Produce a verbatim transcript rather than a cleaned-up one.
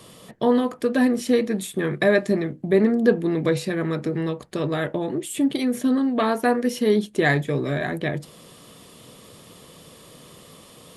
O noktada hani şey de düşünüyorum. Evet, hani benim de bunu başaramadığım noktalar olmuş. Çünkü insanın bazen de şeye ihtiyacı oluyor ya gerçekten.